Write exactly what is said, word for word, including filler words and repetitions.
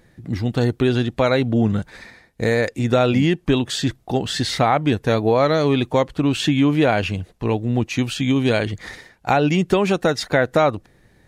junto à represa de Paraibuna. É, e dali, pelo que se, se sabe até agora, o helicóptero seguiu viagem, por algum motivo seguiu viagem. Ali então já está descartado?